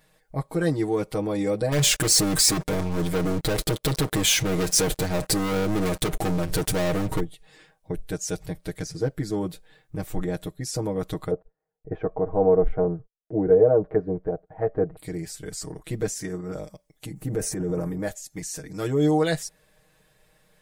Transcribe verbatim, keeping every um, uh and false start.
Akkor ennyi volt a mai adás, köszönjük szépen, hogy velünk tartottatok, és még egyszer tehát minél több kommentet várunk, hogy hogy tetszett nektek ez az epizód, ne fogjátok vissza magatokat, és akkor hamarosan újra jelentkezünk, tehát a hetedik részről szóló kibeszélővel, kibeszélővel ami Matt Smith szerint nagyon jó lesz,